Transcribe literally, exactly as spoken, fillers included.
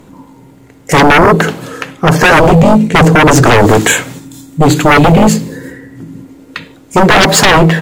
Anode of the L E D, cathode is grounded. These two L E Ds. In the upside,